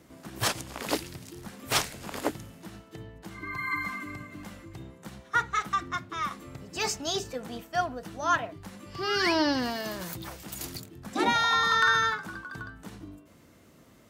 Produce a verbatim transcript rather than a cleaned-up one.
It just needs to be filled with water. Hmm. Ta-da!